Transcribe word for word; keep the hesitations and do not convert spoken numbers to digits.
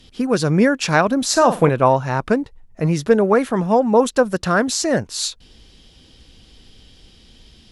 He was a mere child himself when it all happened, and he's been away from home most of the time since.